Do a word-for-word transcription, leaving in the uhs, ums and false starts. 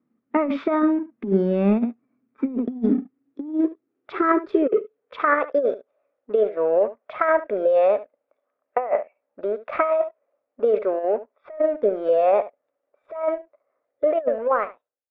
二声别字义一差距差异，例如差别；二离开，例如分别；三另外。